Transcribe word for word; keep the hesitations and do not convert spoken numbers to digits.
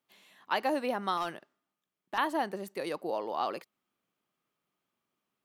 Aika hyvinhän mä oon, pääsääntöisesti on joku ollut Auliks